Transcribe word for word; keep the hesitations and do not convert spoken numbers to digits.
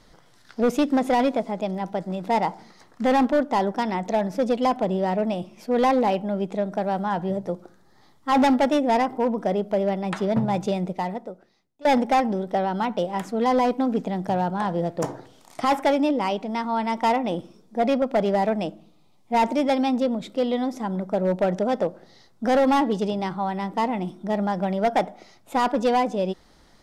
ઋષિત મસરાણી તથા તેમના પત્ની દ્વારા ધરમપુર તાલુકાના ત્રણસો જેટલા પરિવારોને સોલાર લાઇટનું વિતરણ કરવામાં આવ્યું હતું. આ દંપતી દ્વારા ખૂબ ગરીબ પરિવારના જીવનમાં જે અંધકાર હતો તે અંધકાર દૂર કરવા માટે આ સોલાર લાઇટનું વિતરણ કરવામાં આવ્યું હતું. ખાસ કરીને લાઇટ ના હોવાના કારણે ગરીબ પરિવારોને રાત્રિ દરમિયાન જે મુશ્કેલીઓનો સામનો કરવો પડતો હતો, ઘરોમાં વીજળી ના હોવાના કારણે ઘરમાં ઘણી વખત સાપ જેવા ઝેરી